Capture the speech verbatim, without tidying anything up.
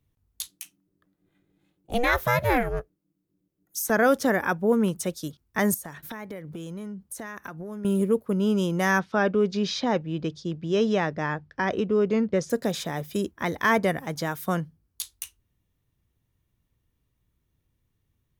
Ina fadar sarautar Abomey take? Ansa: Fadar Benin ta Abomey rukuni ne na fadoji sha biyu da ke biyayya ga ƙa'idodin da suka shafi al'adar Ajafon.